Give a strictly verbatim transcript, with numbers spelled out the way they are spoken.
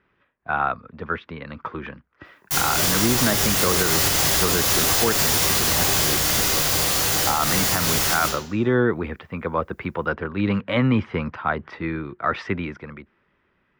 uh, diversity and inclusion. Uh, and the reason I think those are those are important is because it has to do with people. Um, anytime we have a leader, we have to think about the people that they're leading. Anything tied to our city is going to be